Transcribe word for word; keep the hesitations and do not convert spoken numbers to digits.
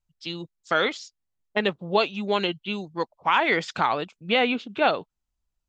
do first. And if what you want to do requires college, yeah, you should go.